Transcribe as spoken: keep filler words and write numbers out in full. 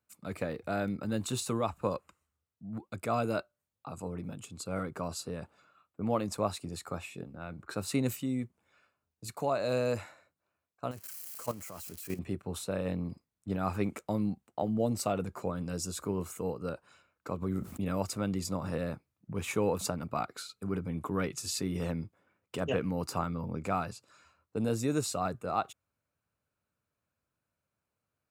Okay, um, and then just to wrap up, a guy that I've already mentioned, so Eric Garcia. I've been wanting to ask you this question um, because I've seen a few. There's quite a kind of contrast between people saying, you know, I think on on one side of the coin, there's the school of thought that, God, we, you know, Otamendi's not here. We're short of centre backs. It would have been great to see him get a yeah. bit more time along the guys. Then there's the other side that actually.